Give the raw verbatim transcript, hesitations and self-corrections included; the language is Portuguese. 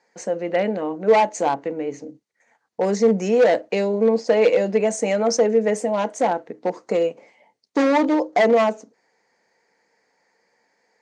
Nossa vida é enorme. O WhatsApp mesmo. Hoje em dia, eu não sei, eu digo assim, eu não sei viver sem o WhatsApp, porque tudo é no WhatsApp.